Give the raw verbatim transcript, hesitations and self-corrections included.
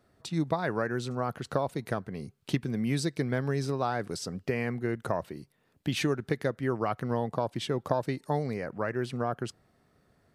To you by Writers and Rockers Coffee Company, keeping the music and memories alive with some damn good coffee. Be sure to pick up your Rock and Roll and Coffee Show coffee only at Writers and Rockers.